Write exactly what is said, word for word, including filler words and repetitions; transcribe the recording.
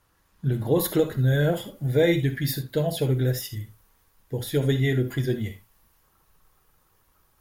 Le Großglockner veille depuis ce temps sur le glacier, pour surveiller le prisonnier.